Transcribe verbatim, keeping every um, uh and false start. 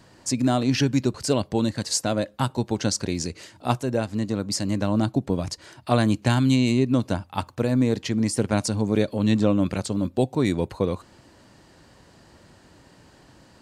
Signály, že by to chcela ponechať v stave ako počas krízy. A teda v nedele by sa nedalo nakupovať. Ale ani tam nie je jednota, ak premiér či minister práce hovoria o nedeľnom pracovnom pokoji v obchodoch.